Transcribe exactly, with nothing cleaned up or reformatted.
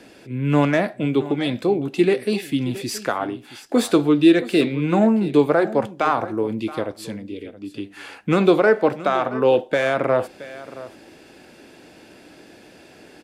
non è un documento utile ai fini fiscali. Questo vuol dire che non dovrai portarlo in dichiarazione di redditi, non dovrai portarlo per